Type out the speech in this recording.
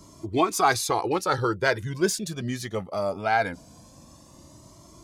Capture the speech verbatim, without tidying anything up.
once I saw, once I heard that, if you listen to the music of uh, Aladdin,